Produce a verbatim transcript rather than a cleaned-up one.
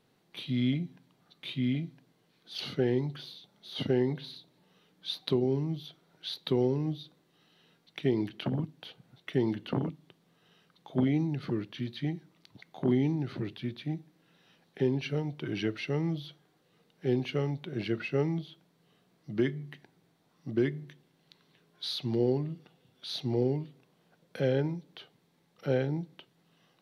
key, key, sphinx, sphinx, stones, stones, king tut, king tut, queen Nefertiti, queen Nefertiti, ancient Egyptians, ancient Egyptians, big, big, small, small, ant, ant,